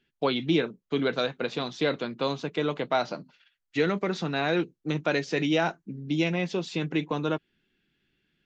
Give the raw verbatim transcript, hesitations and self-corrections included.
prohibir tu libertad de expresión, ¿cierto? Entonces, ¿qué es lo que pasa? Yo en lo personal me parecería bien eso siempre y cuando la